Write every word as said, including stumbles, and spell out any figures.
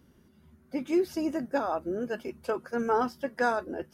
Did you see the garden that it took the master gardener